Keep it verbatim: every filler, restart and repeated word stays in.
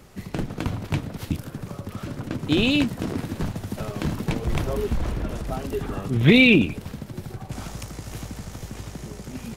E? V.